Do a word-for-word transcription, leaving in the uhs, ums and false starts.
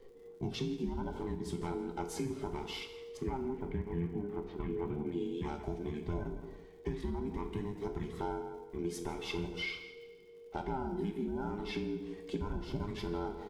וכשהגיע לפני מסודן עציר חדש, סגן מפקד הארגון הצבאי הלאומי יעקב מרידור, החלה מתארגנת הבריחה מספר שלוש. הפעם הבינו האנשים כי בראש ובראשונה